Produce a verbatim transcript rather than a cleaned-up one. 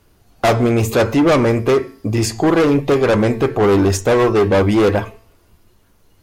Administrativamente, discurre íntegramente por el estado de Baviera.